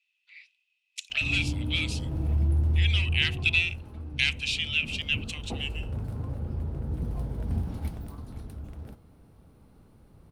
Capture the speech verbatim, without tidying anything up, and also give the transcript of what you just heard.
Now listen, listen. You know, after that, after she left, she never talked to me again.